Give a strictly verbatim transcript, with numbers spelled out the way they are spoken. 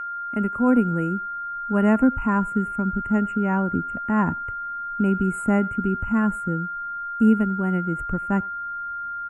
and accordingly, whatever passes from potentiality to act may be said to be passive even when it is perfect.